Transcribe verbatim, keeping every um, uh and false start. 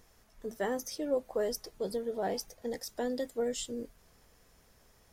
Advanced Hero Quest was a revised and expanded version.